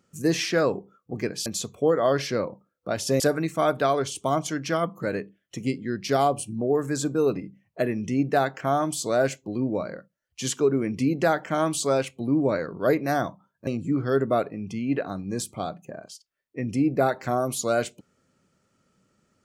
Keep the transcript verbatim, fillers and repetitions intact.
This show will get us and support our show by saying seventy-five dollars sponsored job credit to get your jobs more visibility at Indeed.com slash Blue Wire. Just go to Indeed.com slash Blue Wire right now. And you heard about Indeed on this podcast. Indeed.com slash